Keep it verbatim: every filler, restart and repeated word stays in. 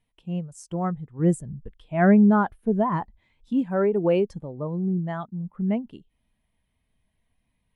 came a storm had risen, but caring not for that, he hurried away to the lonely mountain Kremenki.